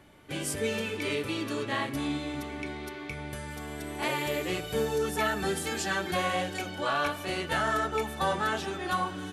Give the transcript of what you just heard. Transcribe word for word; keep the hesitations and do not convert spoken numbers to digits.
Biscuit et rideaux d'Annie. Elle épousa Monsieur Gimblette, coiffé d'un beau fromage blanc.